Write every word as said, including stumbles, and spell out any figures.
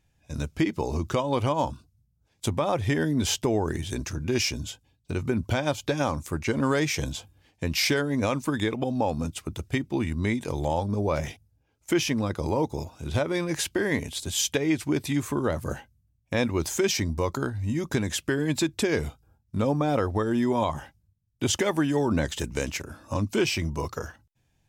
and the people who call it home. It's about hearing the stories and traditions that have been passed down for generations and sharing unforgettable moments with the people you meet along the way. Fishing like a local is having an experience that stays with you forever. And with Fishing Booker, you can experience it too, no matter where you are. Discover your next adventure on Fishing Booker.